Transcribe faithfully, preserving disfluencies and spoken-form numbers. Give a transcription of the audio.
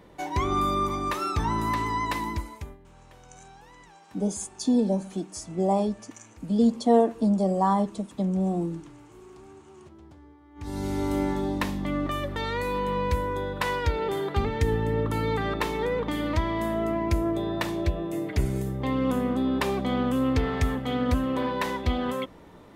The steel of its blade glittered in the light of the moon.